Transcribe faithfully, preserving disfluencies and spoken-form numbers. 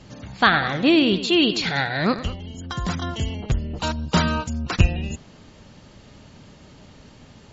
法律剧场。